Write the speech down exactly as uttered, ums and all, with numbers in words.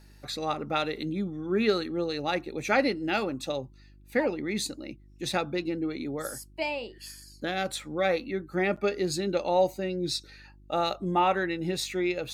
talks a lot about it, and you really, really like it, which I didn't know until fairly recently, just how big into it you were. Space. That's right. Your grandpa is into all things uh, modern in history of